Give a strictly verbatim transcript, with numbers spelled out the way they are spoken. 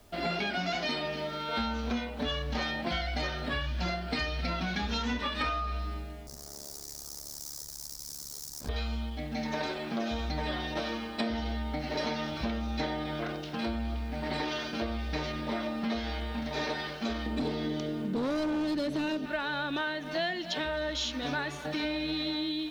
برد از ابرم از دل چشم مستی